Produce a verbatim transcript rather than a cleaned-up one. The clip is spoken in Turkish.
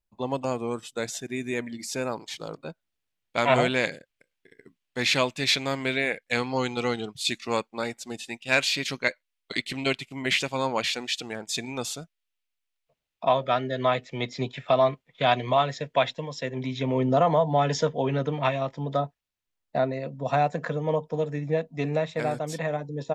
Hesaplama daha doğrusu dersleri diye bilgisayar almışlardı. Ben Aha. böyle beş altı yaşından beri M M O oyunları oynuyorum. Silk Road, Knight, Metin iki her şeye çok iki bin dört iki bin beşte falan başlamıştım yani. Senin nasıl? Abi ben de Knight, Metin iki falan yani maalesef başlamasaydım diyeceğim oyunlar ama maalesef oynadım hayatımı da yani bu hayatın kırılma noktaları dediğine- denilen şeylerden Evet. biri herhalde mesela